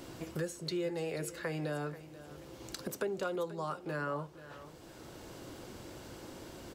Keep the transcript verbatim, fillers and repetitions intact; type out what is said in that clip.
This D N A is kind of, it's been done a lot now.